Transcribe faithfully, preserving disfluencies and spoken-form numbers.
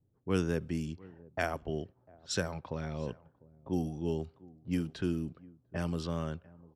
whether that be Apple, SoundCloud, Google, YouTube, Amazon,